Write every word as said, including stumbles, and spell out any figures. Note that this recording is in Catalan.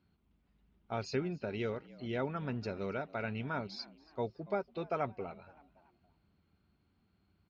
Al seu interior hi ha una menjadora per a animals que ocupa tota l'amplada.